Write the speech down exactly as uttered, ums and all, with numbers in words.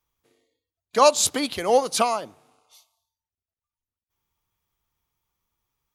God's speaking all the time.